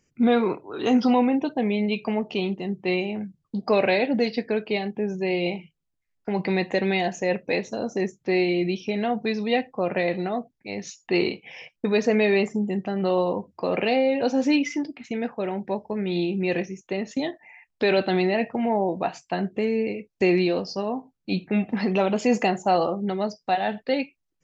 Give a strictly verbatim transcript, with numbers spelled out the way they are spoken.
Me, en su momento también di como que intenté correr, de hecho creo que antes de como que meterme a hacer pesas, este, dije, no, pues voy a correr, ¿no? Este, y pues ahí me ves intentando correr, o sea, sí, siento que sí mejoró un poco mi, mi resistencia, pero también era como bastante tedioso y cum- la verdad sí es cansado, nomás pararte.